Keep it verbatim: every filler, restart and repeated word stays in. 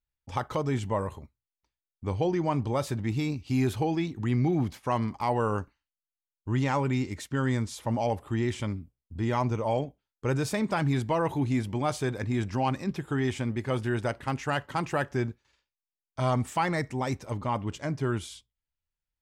HaKadosh Baruch Hu. The Holy One, blessed be He. He is holy, removed from our reality, experience, from all of creation, beyond it all. But at the same time, He is Baruch Hu, He is blessed, and He is drawn into creation because there is that contract, contracted, um, finite light of God which enters